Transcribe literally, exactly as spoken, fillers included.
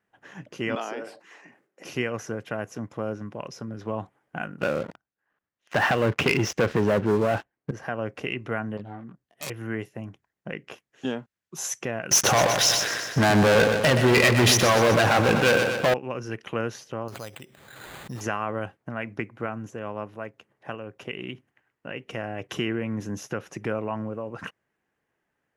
Kiosa, nice. Kiosa tried some clothes and bought some as well. And the the Hello Kitty stuff is everywhere. There's Hello Kitty branding on everything, like yeah, skirts, tops, and uh, every every store where they have it. The what was the clothes stores like Zara and like big brands? They all have like Hello Kitty, like uh, key rings and stuff to go along with all the.